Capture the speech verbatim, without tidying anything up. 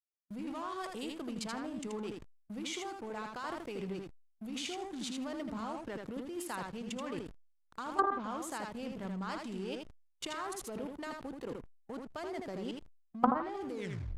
વિવાહ એકબીજાને જોડે, વિશ્વ ગોળાકાર ફેરવે, વિશોક જીવન ભાવ પ્રકૃતિ સાથે જોડે. આવા ભાવ સાથે બ્રહ્માજીએ ચાર સ્વરૂપના પુત્રો ઉત્પન્ન કરી માનવ દેહ